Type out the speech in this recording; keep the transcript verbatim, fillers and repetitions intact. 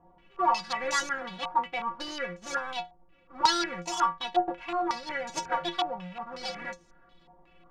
ห่วงค่ะเวลานานก็คงเต็มที่เวลาว่างก็ออกไปก็คือแค่นั้นเองที่เขาที่ทำอย่างนี้เราทำอย่างนี้